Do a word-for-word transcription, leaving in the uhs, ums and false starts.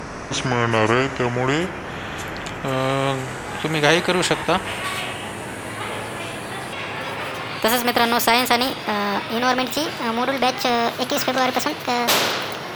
मिळणार आहे, त्यामुळे तुम्ही घाई करू शकता. तसंच मित्रांनो, सायन्स आणि एन्व्हायरमेंटची मॉड्यूल बॅच एकवीस फेब्रुवारीपासून